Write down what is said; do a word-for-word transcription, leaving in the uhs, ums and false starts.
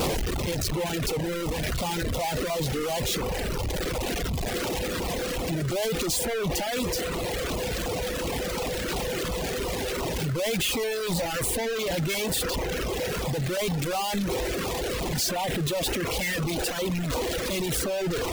it's going to move in a counterclockwise direction. And the brake is fully tight. The brake shoes are fully against the brake drum. The slack adjuster can't be tightened any further.